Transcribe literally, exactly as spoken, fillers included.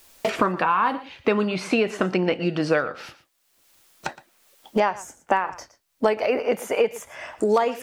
from God than when you see it's something that you deserve. Yes, that. Like it's it's life